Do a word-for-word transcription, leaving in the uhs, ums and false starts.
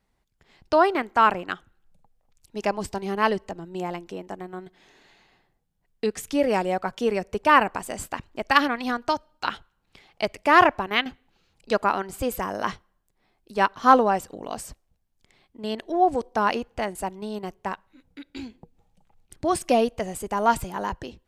Toinen tarina, mikä musta on ihan älyttömän mielenkiintoinen, on yksi kirjailija, joka kirjoitti kärpäsestä. Ja tämähän on ihan totta, että kärpänen, joka on sisällä ja haluaisi ulos, niin uuvuttaa itsensä niin, että puskee itsensä sitä lasia läpi.